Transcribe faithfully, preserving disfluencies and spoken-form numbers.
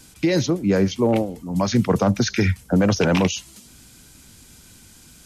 pienso, y ahí es lo, lo más importante, es que al menos tenemos